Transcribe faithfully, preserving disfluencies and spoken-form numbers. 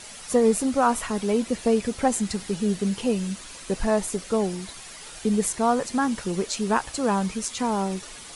Sir Isumbras had laid the fatal present of the heathen king, the purse of gold, in the scarlet mantle which he wrapped around his child,